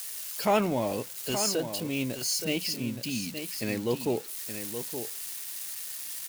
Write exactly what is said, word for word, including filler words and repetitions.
Kanwal is Kanwal said to mean snakes indeed in a local in a local